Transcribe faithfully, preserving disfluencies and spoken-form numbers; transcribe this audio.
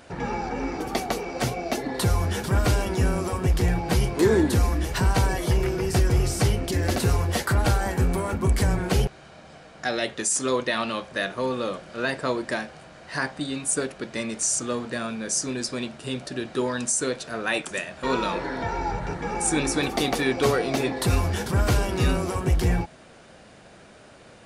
I like the slow down of that holo. I like how it got happy and such, but then it slowed down as soon as when it came to the door and such. I like that. Hold on. As soon as when it came to the door and then